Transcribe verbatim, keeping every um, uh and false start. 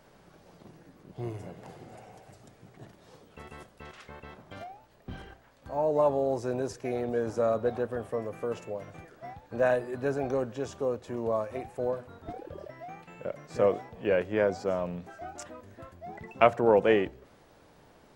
All levels in this game is a bit different from the first one. That it doesn't go just go to uh, eight four. Yeah, so yeah, he has um, Afterworld eight.